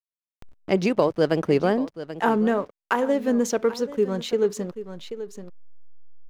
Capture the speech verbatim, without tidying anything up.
And you both live in Cleveland? Um, no, I live in the suburbs of Cleveland. She lives in Cleveland. She lives in